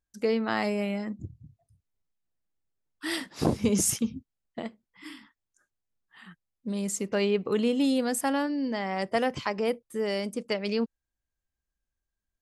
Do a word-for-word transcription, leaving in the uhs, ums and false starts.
مش جاي معايا يعني. ماشي. ماشي طيب، قوليلي مثلا ثلاث حاجات آه، انتي بتعمليهم.